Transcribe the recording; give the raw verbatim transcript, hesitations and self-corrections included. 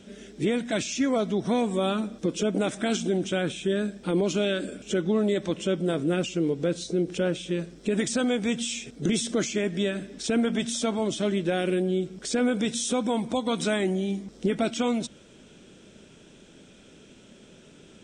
Wielka siła duchowa potrzebna w każdym czasie, a może szczególnie potrzebna w naszym obecnym czasie, kiedy chcemy być blisko siebie, chcemy być z sobą solidarni, chcemy być z sobą pogodzeni, nie patrząc